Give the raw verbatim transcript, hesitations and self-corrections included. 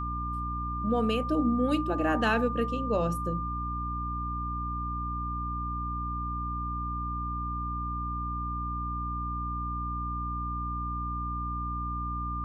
Um momento muito agradável para quem gosta.